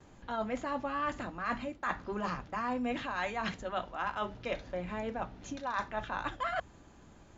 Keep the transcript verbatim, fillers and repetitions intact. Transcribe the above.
เออไม่ทราบว่าสามารถให้ตัดกุหลาบได้ไหมคะอยากจะแบบว่าเอาเก็บไปให้แบบที่รักอะค่ะ